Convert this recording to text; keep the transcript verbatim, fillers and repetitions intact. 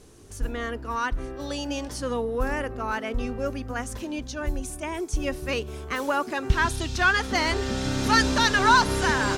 To the man of God, lean into the word of God, and you will be blessed. Can you join me? Stand to your feet and welcome Pastor Jonathan Fontanarosa.